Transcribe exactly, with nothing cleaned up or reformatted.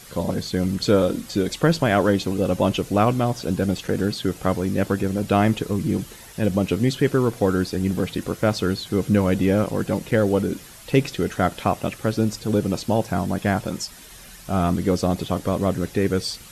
call, I assume, to, to express my outrage that a bunch of loudmouths and demonstrators who have probably never given a dime to O U, and a bunch of newspaper reporters and university professors who have no idea or don't care what it takes to attract top-notch presidents to live in a small town like Athens. Um, it goes on to talk about Roger McDavis